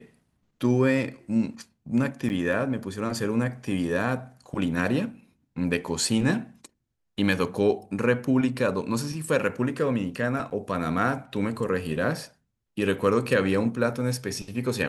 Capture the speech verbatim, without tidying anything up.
tuve un- una actividad, me pusieron a hacer una actividad culinaria de cocina y me tocó República, Do- no sé si fue República Dominicana o Panamá, tú me corregirás. Y recuerdo que había un plato en específico, se